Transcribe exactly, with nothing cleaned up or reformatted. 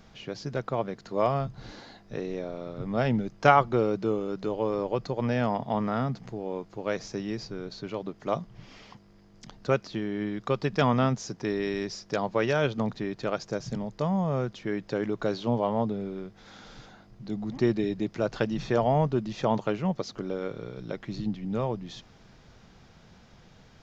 Je suis assez d'accord avec toi. Et euh, moi, il me targue de, de re- retourner en, en Inde pour, pour essayer ce, ce genre de plat. Toi, tu, quand tu étais en Inde, c'était, c'était un voyage, donc tu, tu es resté assez longtemps. euh, Tu, as eu t'as eu l'occasion vraiment de, de goûter des, des plats très différents de différentes régions, parce que le- la cuisine du Nord ou du Sud.